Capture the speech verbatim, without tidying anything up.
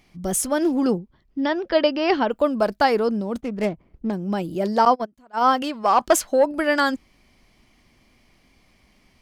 ಬಸವನ್ ಹುಳು ನನ್ ಕಡೆಗೇ ಹರ್ಕೊಂಡ್ ಬರ್ತಾ ಇರೋದ್ ನೋಡ್ತಿದ್ರೆ ನಂಗ್ ಮೈಯೆಲ್ಲ ಒಂಥರ ಆಗಿ ವಾಪಸ್ ಹೋಗ್ಬಿಡಣ ಅನ್ಸ್ತಿದೆ.